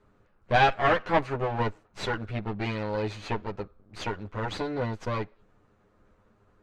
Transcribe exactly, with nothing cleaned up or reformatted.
that aren't comfortable with certain people being in a relationship with a certain person, and it's like,